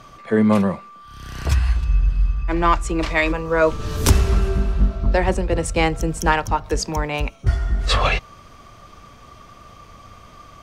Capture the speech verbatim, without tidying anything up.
Perry Monroe. I'm not seeing a Perry Monroe. There hasn't been a scan since nine o'clock this morning. Sweet.